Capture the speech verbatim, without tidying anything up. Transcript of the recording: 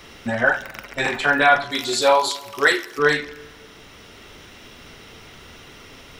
there, and it turned out to be Giselle's great, great